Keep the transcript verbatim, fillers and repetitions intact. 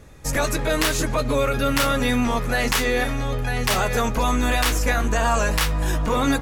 Искал тебя ночью по городу, но не мог найти. Потом помню рядом скандалы. Помню